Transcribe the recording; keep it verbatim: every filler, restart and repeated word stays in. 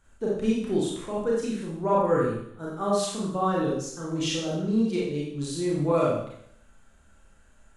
the people's property from robbery, and us from violence, and we shall immediately resume work.